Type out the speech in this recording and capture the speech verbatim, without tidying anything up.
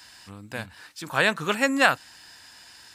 그런데 음. 지금 과연 그걸 했냐?